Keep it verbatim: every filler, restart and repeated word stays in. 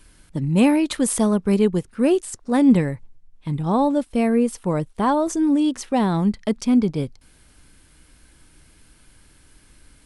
The marriage was celebrated with great splendor, and all the fairies for a thousand leagues round attended it.